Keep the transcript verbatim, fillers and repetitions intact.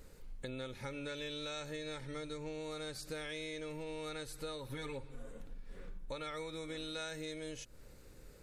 إن الحمد لله نحمده ونستعينه ونستغفره ونعوذ بالله من شر